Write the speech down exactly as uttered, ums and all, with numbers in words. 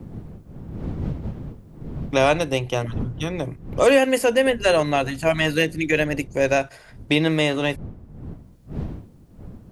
Ben de denk gelmedim. Kendim. Öyle yani mesela demediler onlar da. Hiç "Ha, mezuniyetini göremedik veya benim mezuniyet